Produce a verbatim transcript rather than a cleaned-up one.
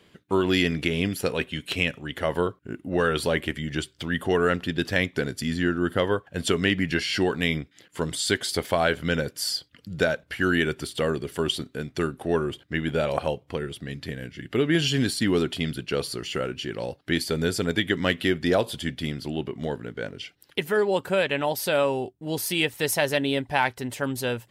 early in games that like you can't recover, whereas like if you just three quarter empty the tank, then it's easier to recover. And so maybe just shortening from six to five minutes that period at the start of the first and third quarters, maybe that'll help players maintain energy. But it'll be interesting to see whether teams adjust their strategy at all based on this. And I think it might give the altitude teams a little bit more of an advantage. It very well could. And also, we'll see if this has any impact in terms of